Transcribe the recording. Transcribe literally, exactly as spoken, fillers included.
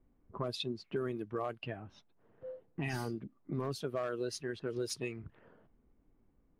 questions during the broadcast. And most of our listeners are listening